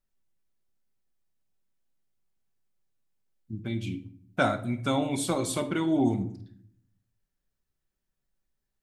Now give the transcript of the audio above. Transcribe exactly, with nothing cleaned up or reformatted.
Entendi. Tá, então, só, só para eu.